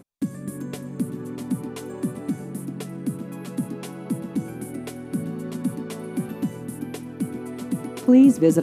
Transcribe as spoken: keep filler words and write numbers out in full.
Please visit